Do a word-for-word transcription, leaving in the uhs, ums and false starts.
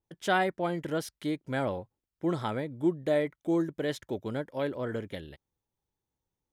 चाय point rusk cake मेळ्ळो, पूण हांवें good diet cold pressed coconut oil order केल्लें.